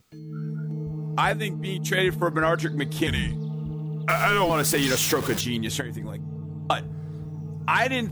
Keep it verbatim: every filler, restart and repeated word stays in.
I think being traded for Benardrick McKinney, I don't want to say, you know, stroke of genius or anything like that, but I didn't